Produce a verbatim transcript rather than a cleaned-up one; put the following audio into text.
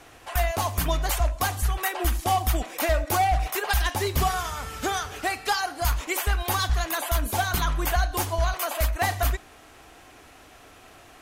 Modesto parte, sou mesmo fofo. Ewe, tira pra cativa. Recarga, isso é maca na sanzala. Cuidado com a alma secreta.